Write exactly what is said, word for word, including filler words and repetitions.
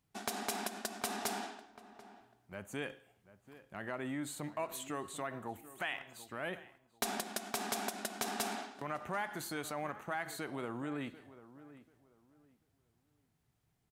That's it. That's it. Now I gotta use some upstrokes so I can go fast, right? When I practice this, I want to practice it with a really